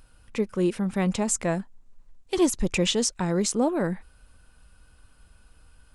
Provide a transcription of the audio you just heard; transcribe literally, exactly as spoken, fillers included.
Strictly from Francesca, it is Patricia's iris lower.